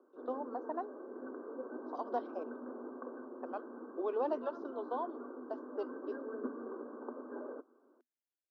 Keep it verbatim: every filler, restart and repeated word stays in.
شُفتهم مثلًا في أفضل حال، تمام، والولد نفس النظام بس ب